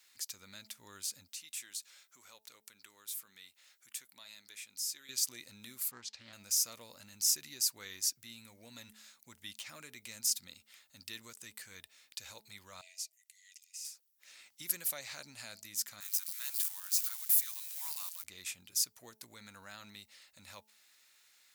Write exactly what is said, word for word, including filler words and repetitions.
Thanks to the mentors and teachers who helped open doors for me, who took my ambition seriously and knew firsthand the subtle and insidious ways being a woman would be counted against me, and did what they could to help me rise regardless. Even if I hadn't had these kinds of mentors, I would feel a moral obligation to support the women around me and help